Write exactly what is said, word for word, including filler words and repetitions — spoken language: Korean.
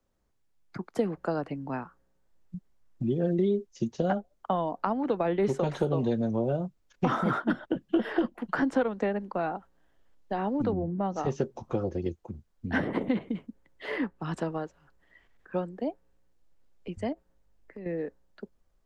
독재 국가가 된 거야. 리얼리? 진짜? 어, 아무도 말릴 수 북한처럼 없어. 되는 거야? 북한처럼 되는 거야. 근데 아무도 못 음, 막아. 세습 국가가 되겠군. 음, 맞아, 맞아. 그런데 이제 그 독,